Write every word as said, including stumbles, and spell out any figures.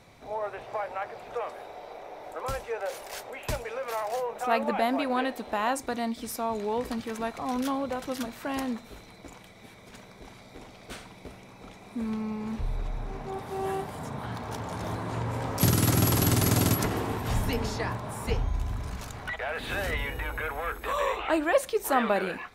More of this fighting I can stomach. Remind you that we shouldn't be living our whole entire It's like the Bambi like wanted this. to pass, but then he saw a wolf and he was like, oh no, that was my friend. Hmm. Six shots, six. Gotta say, you do good work today. I rescued somebody.